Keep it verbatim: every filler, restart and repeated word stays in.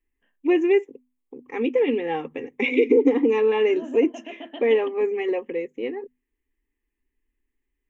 Pues ves, a mí también me daba pena agarrar el Switch, pero pues me lo ofrecieron.